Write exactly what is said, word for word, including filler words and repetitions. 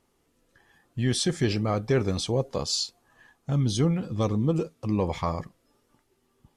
Yusef ijmeɛ-d irden s waṭas, amzun d rrmel n lebḥer.